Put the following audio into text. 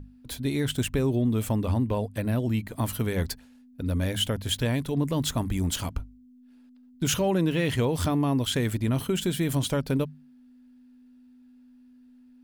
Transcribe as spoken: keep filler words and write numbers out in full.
De eerste speelronde van de Handbal N L League afgewerkt en daarmee start de strijd om het landskampioenschap. De scholen in de regio gaan maandag zeventien augustus weer van start en dat